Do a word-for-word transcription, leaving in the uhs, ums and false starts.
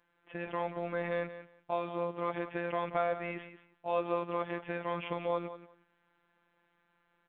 تهران بومهن، آزادراه تهران پرویز، آزادراه تهران شمال.